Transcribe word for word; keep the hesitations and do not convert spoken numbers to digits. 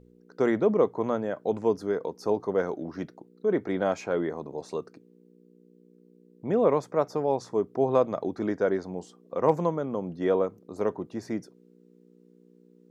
ktorý dobro konania odvodzuje od celkového úžitku, ktorý prinášajú jeho dôsledky. Mill rozpracoval svoj pohľad na utilitarizmus v rovnomennom diele z roku tisíc